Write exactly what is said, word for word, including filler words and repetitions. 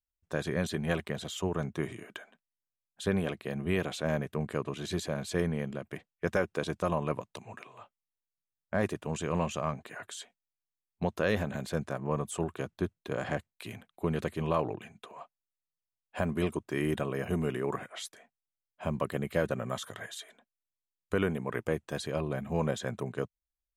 jättäisi ensin jälkeensä suuren tyhjyyden. Sen jälkeen vieras ääni tunkeutuisi sisään seinien läpi ja täyttäisi talon levottomuudella. Äiti tunsi olonsa ankeaksi, mutta eihän hän sentään voinut sulkea tyttöä häkkiin kuin jotakin laululintua. Hän vilkutti Iidalle ja hymyili urheasti. Hän pakeni käytännön askareisiin. Pölynimuri peittäisi alleen huoneeseen tunkeut.